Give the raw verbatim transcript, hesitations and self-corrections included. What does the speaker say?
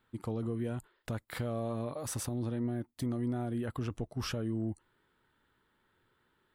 kolegovia, tak sa samozrejme tí novinári akože pokúšajú